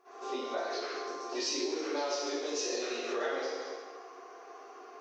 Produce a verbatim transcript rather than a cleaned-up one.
feedback. You see all the mouse movements in any parameter.